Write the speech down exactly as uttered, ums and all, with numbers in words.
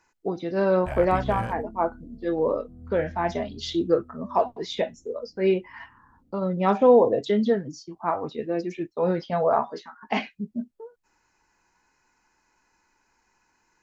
我觉得回到上海的话，可能对我个人发展也是一个更好的选择。所以，呃，你要说我的真正的计划，我觉得就是总有一天我要回上海。